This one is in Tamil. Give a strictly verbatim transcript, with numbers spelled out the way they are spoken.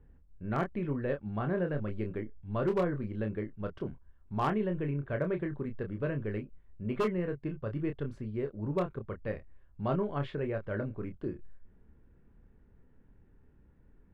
நாட்டிலுள்ள மனநல மையங்கள், மறுவாழ்வு இல்லங்கள் மற்றும் மாநிலங்களின் கடமைகள் குறித்த விவரங்களை நிகழ்நேரத்தில் பதிவேற்றம் செய்ய உருவாக்கப்பட்ட மனோஆஷ்ரயா தளம் குறித்து